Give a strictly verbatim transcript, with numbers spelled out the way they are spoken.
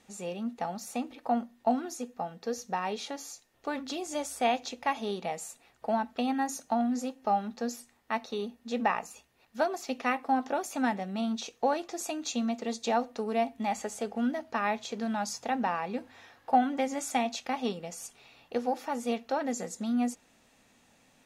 Fazer, então, sempre com onze pontos baixos por dezessete carreiras, com apenas onze pontos aqui de base. Vamos ficar com aproximadamente oito centímetros de altura nessa segunda parte do nosso trabalho, com dezessete carreiras. Eu vou fazer todas as minhas